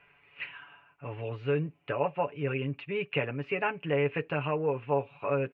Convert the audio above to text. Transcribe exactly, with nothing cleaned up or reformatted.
Wir sind da für irgendwie, können wir sie dann leben, da haben wir